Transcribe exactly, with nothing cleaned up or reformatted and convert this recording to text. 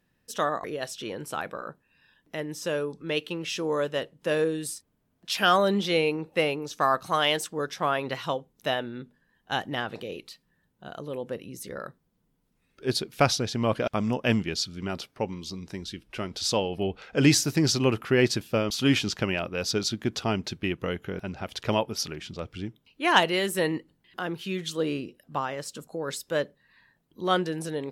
our E S G and cyber. And so making sure that those challenging things for our clients, we're trying to help them uh, navigate uh, a little bit easier. It's a fascinating market. I'm not envious of the amount of problems and things you're trying to solve, or at least the things, a lot of creative um, solutions coming out there. So it's a good time to be a broker and have to come up with solutions, I presume. Yeah, it is. And I'm hugely biased, of course, but London's an